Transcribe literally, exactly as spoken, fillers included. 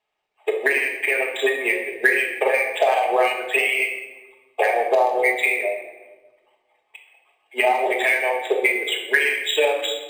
the red penalty and the red flag tied around his head. That was always him. He always had on to his red socks.